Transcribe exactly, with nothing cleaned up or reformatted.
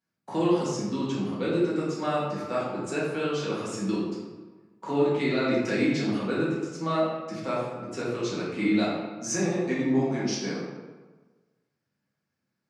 כל חסידות שמכבדת את עצמה תפתח בית ספר של החסידות. כל קהילה ליטאית שמכבדת את עצמה תפתח בית ספר של הקהילה. זה אלי מורגנשטרן.